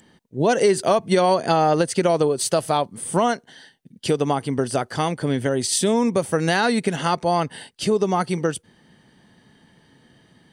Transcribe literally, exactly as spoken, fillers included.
What is up, y'all? Uh, let's get all the stuff out front. kill the mockingbirds dot com coming very soon. But for now, you can hop on Kill the Mockingbirds.